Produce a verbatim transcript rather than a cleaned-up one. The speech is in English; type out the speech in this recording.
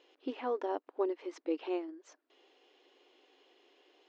He held up one of his big hands.